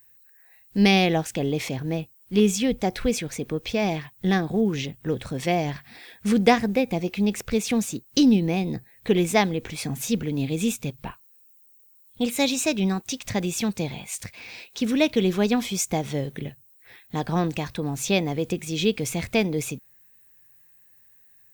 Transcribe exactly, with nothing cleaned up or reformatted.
Mais lorsqu'elle les fermait, les yeux tatoués sur ses paupières, l'un rouge, l'autre vert, vous dardaient avec une expression si inhumaine que les âmes les plus sensibles n'y résistaient pas. Il s'agissait d'une antique tradition terrestre, qui voulait que les voyants fussent aveugles. La grande cartomancienne avait exigé que certaines de ces